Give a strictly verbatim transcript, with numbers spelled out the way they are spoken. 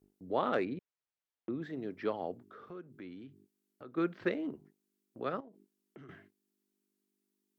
Why losing your job could be a good thing. Well,